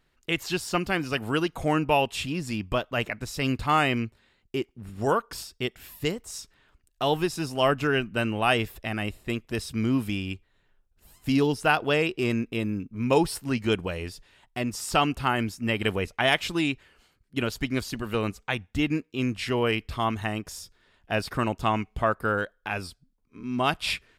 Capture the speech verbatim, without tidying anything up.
it's just sometimes it's like really cornball cheesy, but like at the same time, it works, it fits. Elvis is larger than life, and I think this movie feels that way in in mostly good ways and sometimes negative ways. I actually, you know, speaking of supervillains, I didn't enjoy Tom Hanks as Colonel Tom Parker as much.